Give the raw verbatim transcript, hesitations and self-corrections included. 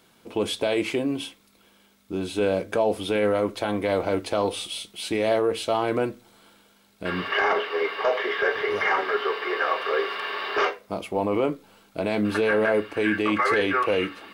A couple of stations. There's uh, Golf Zero Tango Hotel Sierra, Simon. And cameras up, you know, please. That's one of them. And M zero P D T, Pete.